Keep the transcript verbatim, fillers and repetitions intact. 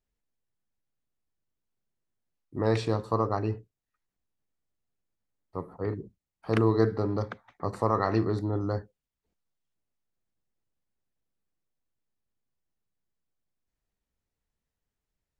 ماشي، هتفرج عليه. طب حلو. حلو جدا ده. هتفرج عليه بإذن الله.